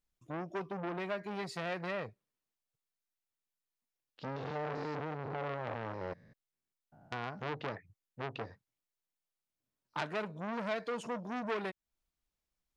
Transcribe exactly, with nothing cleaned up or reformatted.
कुओं को तू बोलेगा कि ये शहद है? कि हाँ वो क्या है? वो क्या है? अगर गू है तो उसको गू बोले